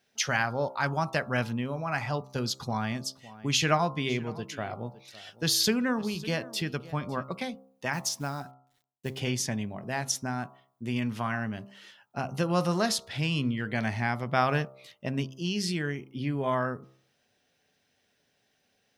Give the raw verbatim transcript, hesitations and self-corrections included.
travel. I want that revenue. I want to help those clients. We should all be able to travel. The sooner we get to the point where, okay, that's not the case anymore. That's not the environment. Uh, the, well, the less pain you're going to have about it, and the easier you are